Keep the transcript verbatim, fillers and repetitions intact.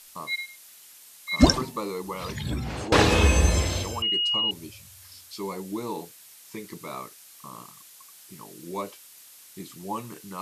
Huh. Uh, first, by the way, what I like to do before I, I don't want to get tunnel vision, so I will think about, uh, you know, what is one